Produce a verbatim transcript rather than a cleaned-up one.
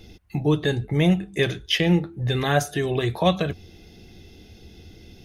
Būtent Ming ir Čing dinastijų laikotarpiu